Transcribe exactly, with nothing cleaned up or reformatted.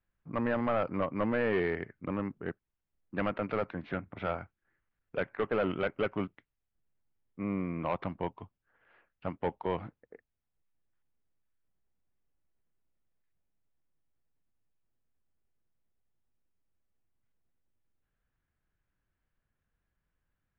no me llama, no, no me, no me eh, llama tanto la atención. O sea, la, creo que la, la, la cult- mm, no, tampoco, tampoco.